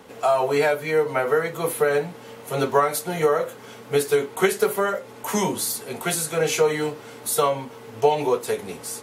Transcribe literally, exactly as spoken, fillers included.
Uh, we have here my very good friend from the Bronx, New York, Mister Christopher Cruz. And Chris is going to show you some bongo techniques.